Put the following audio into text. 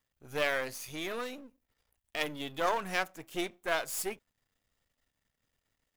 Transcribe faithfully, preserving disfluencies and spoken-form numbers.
there is healing, and you don't have to keep that secret.